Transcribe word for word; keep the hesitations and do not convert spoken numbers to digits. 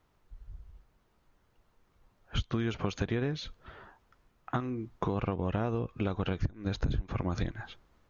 Estudios posteriores han corroborado la corrección de estas informaciones.